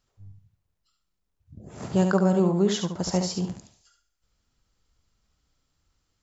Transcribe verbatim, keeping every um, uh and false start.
я говорю вышел пососи